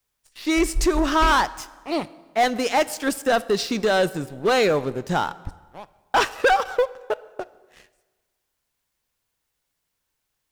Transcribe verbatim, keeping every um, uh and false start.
She's too hot. Mm. And the extra stuff that she does is way over the top.